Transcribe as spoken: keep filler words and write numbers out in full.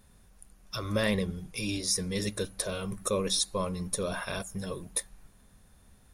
A minim is a musical term corresponding to a half note.